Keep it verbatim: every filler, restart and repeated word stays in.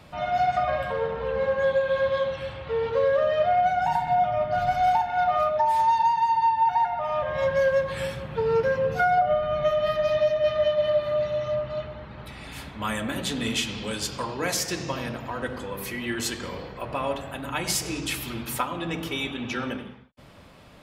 My imagination was arrested by an article a few years ago about an Ice Age flute found in a cave in Germany.